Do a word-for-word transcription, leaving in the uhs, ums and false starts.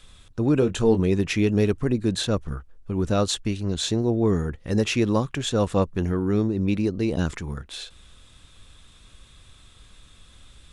The widow told me that she had made a pretty good supper, but without speaking a single word, and that she had locked herself up in her room immediately afterwards.